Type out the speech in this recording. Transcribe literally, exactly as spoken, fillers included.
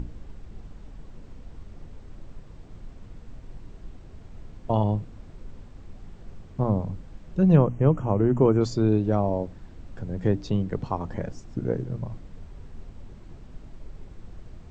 哦，嗯，那你有你有考虑过就是要可能可以进一个 podcast 之类的吗？